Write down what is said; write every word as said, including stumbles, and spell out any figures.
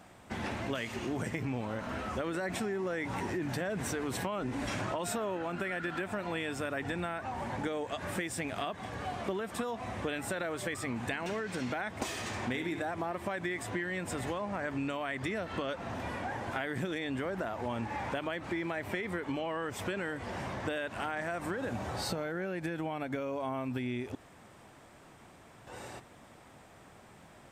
Like, way more. That was actually, like, intense. It was fun. Also, one thing I did differently is that I did not go up, facing up the lift hill, but instead I was facing downwards and back. Maybe that modified the experience as well. I have no idea, but I really enjoyed that one. That might be my favorite Maurer spinner that I have ridden. So I really did want to go on the